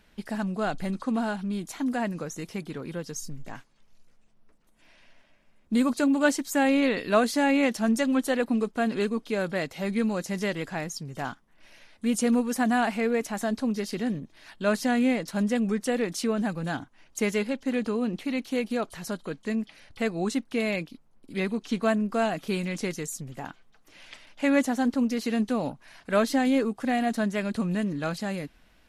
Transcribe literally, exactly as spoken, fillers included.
베크함과 벤코마함이 참가하는 것을 계기로 이뤄졌습니다. 미국 정부가 십사일 러시아에 전쟁 물자를 공급한 외국 기업에 대규모 제재를 가했습니다. 미 재무부 산하 해외자산통제실은 러시아에 전쟁 물자를 지원하거나 제재 회피를 도운 튀르키예 기업 다섯 곳 등 백오십 개의 외국 기관과 개인을 제재했습니다. 해외자산통제실은 또 러시아의 우크라이나 전쟁을 돕는 러시아의